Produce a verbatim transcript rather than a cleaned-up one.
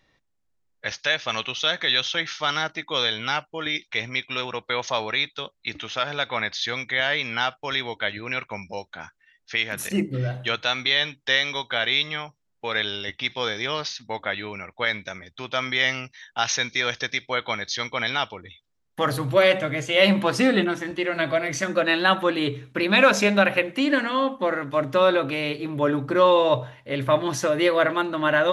Estefano, tú sabes que yo soy fanático del Napoli, que es mi club europeo favorito, y tú sabes la conexión que hay Napoli-Boca Junior con Boca. Fíjate, Sí, claro. yo también tengo cariño por el equipo de Dios, Boca Junior. Cuéntame, ¿tú también has sentido este tipo de conexión con el Napoli? Por supuesto que sí, es imposible no sentir una conexión con el Napoli, primero siendo argentino, ¿no? Por, por todo lo que involucró el famoso Diego Armando Maradona